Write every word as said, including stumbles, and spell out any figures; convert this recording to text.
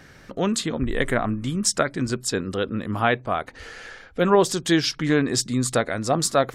Und hier um die Ecke am Dienstag, den siebzehnten dritten im Hyde Park. Wenn Roasted Fish spielen, ist Dienstag ein Samstag.